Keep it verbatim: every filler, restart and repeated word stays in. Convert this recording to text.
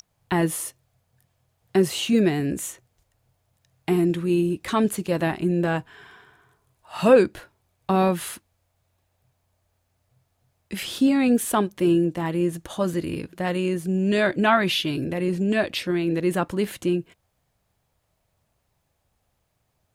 as as humans, and we come together in the hope of hearing something that is positive, that is nur- nourishing, that is nurturing, that is uplifting.